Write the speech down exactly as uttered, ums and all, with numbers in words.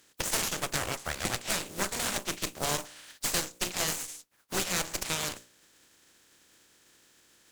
essentially what they're offering. They're like, hey, we're going to help you people so because we have the talent